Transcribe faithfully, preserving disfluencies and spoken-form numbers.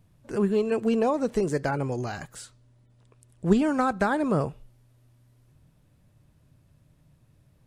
We know, we know the things that Dynamo lacks. We are not Dynamo.